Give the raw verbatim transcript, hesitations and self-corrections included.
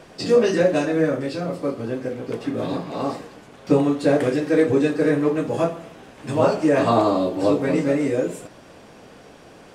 जो मिल जाए गाने में हमेशा ऑफ कोर्स भजन करने तो अच्छी बात है। तो हम चाहे भजन करें भोजन करें, हम लोग ने बहुत धमाल किया है। हाँ, बहुत मैनी मैनी इयर्स।